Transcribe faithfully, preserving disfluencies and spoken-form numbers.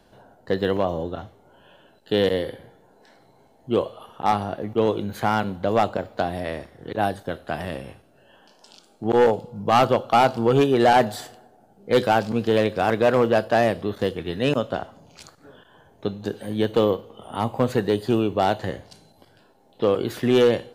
तजुर्बा होगा कि जो आ, जो इंसान दवा करता है, इलाज करता है, वो बाज़ औक़ात वही इलाज एक आदमी के लिए कारगर हो जाता है, दूसरे के लिए नहीं होता। तो ये तो आँखों से देखी हुई बात है। तो इसलिए